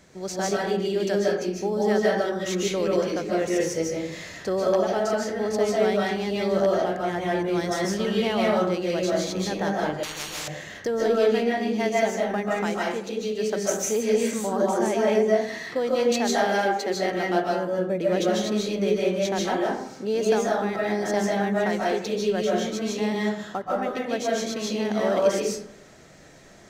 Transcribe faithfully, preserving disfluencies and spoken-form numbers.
वो सारी ईदी हो जाती थी, बहुत ज़्यादा मुश्किल हो रही थी काफ़ी अर्से से। तो अल्लाह पाक से बहुत सारी दुआएं की हैं, जो अल्लाह पाक ने हमारी दुआएं सुन ली हैं और मुझे ये वाशिंग मशीन अता कर दी। तो ये मैंने ली है सेवन पॉइंट फाइव के जी, जो सबसे स्मॉल साइज है। कोई नहीं, इंशाल्लाह फ्यूचर में अल्लाह पाक बड़ी वाशिंग मशीन दे देंगे इंशाल्लाह। ये सेवन पॉइंट फाइव के जी की वाशिंग मशीन है, ऑटोमेटिक वाशिंग मशीन है और इस